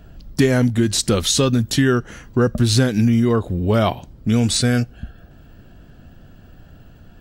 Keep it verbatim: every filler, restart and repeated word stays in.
Damn good stuff. Southern Tier representing New York well. You know what I'm saying?